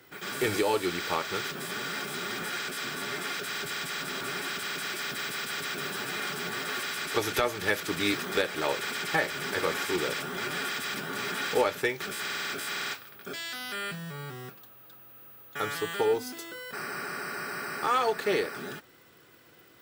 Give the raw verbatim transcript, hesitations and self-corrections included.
in the audio department. Because it doesn't have to be that loud. Hey, I got through that. Oh, I think I'm supposed... Ah, okay.